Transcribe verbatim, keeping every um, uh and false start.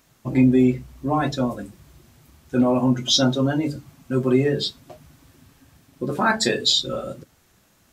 Logging be right, are they? They're not one hundred percent on anything. Nobody is. But the fact is, uh,